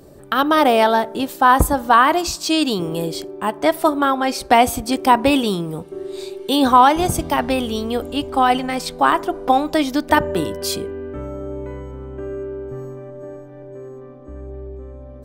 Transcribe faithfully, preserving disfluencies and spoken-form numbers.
amarela e faça várias tirinhas até formar uma espécie de cabelinho. Enrole esse cabelinho e cole nas quatro pontas do tapete.